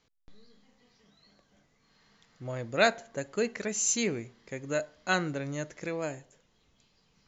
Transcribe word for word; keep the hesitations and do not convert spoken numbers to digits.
мой брат такой красивый когда андро не открывает